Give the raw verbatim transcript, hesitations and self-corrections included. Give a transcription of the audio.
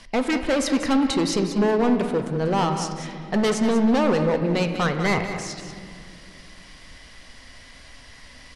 Every place we come to seems more wonderful than the last, and there's no knowing what we may find next.